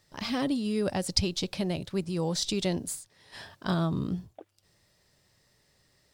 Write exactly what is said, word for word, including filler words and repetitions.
How do you as a teacher connect with your students um,